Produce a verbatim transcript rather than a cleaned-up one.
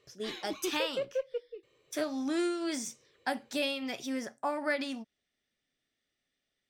a tank to lose a game that he was already